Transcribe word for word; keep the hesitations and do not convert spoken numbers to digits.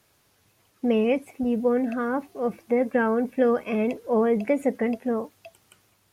Males live on half of the ground floor and all the second floor.